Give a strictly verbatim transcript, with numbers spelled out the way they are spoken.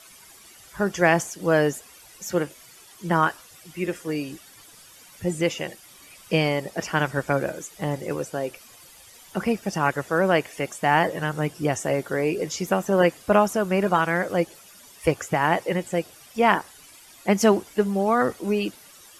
her dress was sort of not beautifully positioned in a ton of her photos. And it was like, okay, photographer, like fix that. And I'm like, yes, I agree. And she's also like, but also maid of honor, like fix that. And it's like, yeah. And so the more we